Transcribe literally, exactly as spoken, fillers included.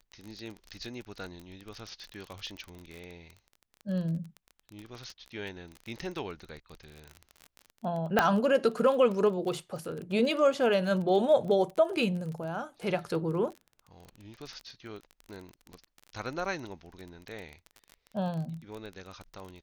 디즈니, 디즈니보다는 유니버설 스튜디오가 훨씬 좋은 게 음. 유니버설 스튜디오에는 닌텐도 월드가 있거든. 어, 근데 안 그래도 그런 걸 물어보고 싶었어. 유니버셜에는 뭐, 뭐, 뭐 어떤 게 있는 거야? 대략적으로? 어, 유니버설 스튜디오는 뭐 다른 나라에 있는 건 모르겠는데 어, 이번에 내가 갔다 오니까